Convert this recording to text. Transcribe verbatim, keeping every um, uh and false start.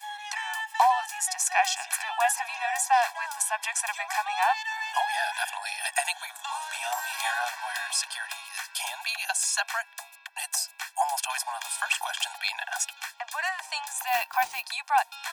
through all of these discussions. And Wes, have you noticed that with the subjects that have been coming up? Oh yeah, definitely. I, I think we've moved beyond the era where security can be a separate. It's almost always one of the first questions being asked. And one of the things that, Karthik, you brought